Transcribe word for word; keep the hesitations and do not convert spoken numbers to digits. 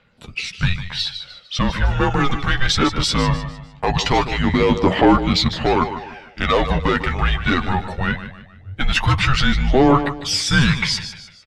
Speaks. So if you remember in the previous episode, I was talking about the hardness of heart, and I'll go back and read that real quick. In the scriptures in Mark six,